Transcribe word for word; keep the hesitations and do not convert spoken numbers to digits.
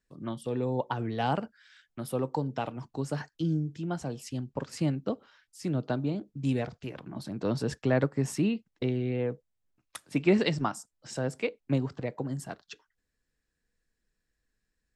no solo hablar, no solo contarnos cosas íntimas al cien por ciento, sino también divertirnos. Entonces, claro que sí. Eh, si quieres, es más, ¿sabes qué? Me gustaría comenzar yo.